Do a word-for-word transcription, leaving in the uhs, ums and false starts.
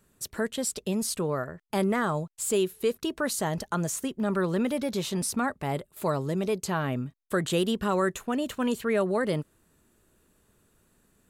purchased in-store. And now, save fifty percent on the Sleep Number limited edition smart bed for a limited time. For J D Power twenty twenty-three award in